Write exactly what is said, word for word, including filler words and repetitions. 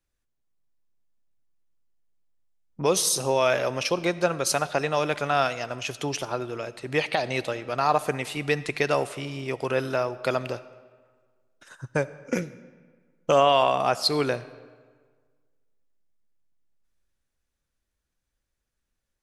بص، هو هو مشهور جدا، بس انا خليني اقول لك انا يعني ما شفتوش لحد دلوقتي. بيحكي عن ايه؟ طيب انا اعرف ان في بنت كده وفي غوريلا والكلام ده. اه، عسولة.